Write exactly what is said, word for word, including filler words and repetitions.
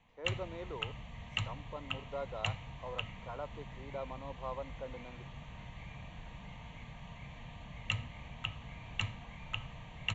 ಹೇಳಿದ ಮೇಲೂ ಸ್ಟಂಪನ್ನು ಮುರಿದಾಗ ಅವರ ಕಳಪೆ ಕ್ರೀಡಾ ಮನೋಭಾವನ ಕಂಡು ನನಗೆ